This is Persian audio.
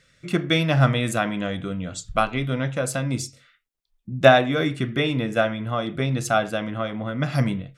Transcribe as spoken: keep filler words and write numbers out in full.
که بین همه زمین‌های دنیاست. بقیه دنیا که اصلا نیست. دریایی که بین زمین‌های بین سرزمین‌های مهمه همینه.